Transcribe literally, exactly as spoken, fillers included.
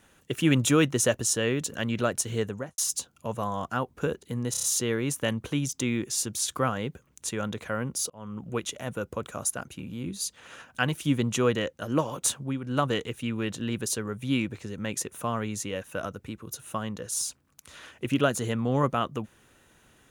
If you enjoyed this episode and you'd like to hear the rest of our output in this series, then please do subscribe to Undercurrents on whichever podcast app you use. And if you've enjoyed it a lot, we would love it if you would leave us a review, because it makes it far easier for other people to find us. If you'd like to hear more about the